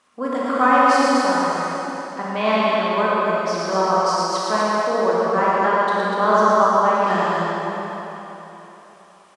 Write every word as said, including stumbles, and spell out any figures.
With a cry of surprise, a man in a workman's blouse sprang forward right up to the muzzle of my gun.